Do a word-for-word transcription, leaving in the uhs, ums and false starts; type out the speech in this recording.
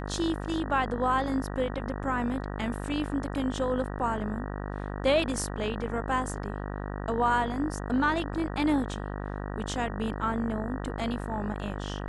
chiefly by the violent spirit of the Primate and free from the control of Parliament, they displayed a rapacity, a violence, a malignant energy which had been unknown to any former age.